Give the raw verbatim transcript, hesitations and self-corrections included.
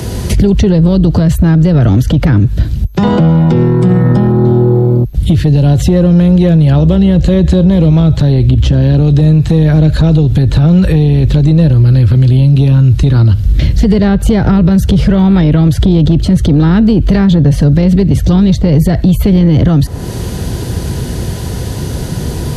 isključile vodu koja snabdeva romski kamp. I Federacija Romengian i Albania teter romata egipcia rodente arakadol petan e tradinero mane familiengian Tirana. Federacija albanskih Roma i romski i egipćanski mladi traže da se obezbedi sklonište za iseljene romske